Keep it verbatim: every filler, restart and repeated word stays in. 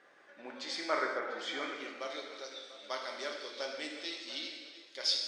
muchísima repercusión y el barrio va a cambiar totalmente y casi